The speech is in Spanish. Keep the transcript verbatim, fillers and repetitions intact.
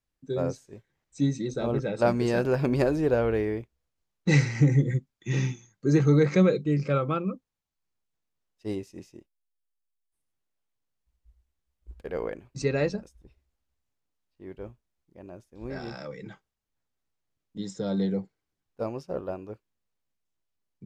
Entonces, Parce. sí, sí, estaba No, pesada, la estaba mía, pesada. la mía sí era breve. Pues el juego es cama- el calamar, ¿no? Sí, sí, sí. Pero bueno, ¿Y si era esa? ganaste. Sí, bro. Ganaste muy bien. Ah, bueno. Listo, Valero. Estamos hablando.